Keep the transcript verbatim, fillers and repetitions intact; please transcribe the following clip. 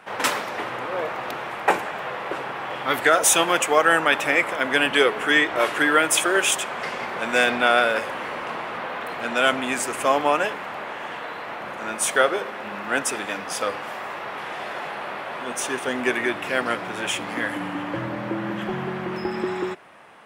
I've got so much water in my tank. I'm gonna do a pre a pre-rinse first, and then uh, and then I'm gonna use the foam on it, and then scrub it and rinse it again. So let's see if I can get a good camera position here.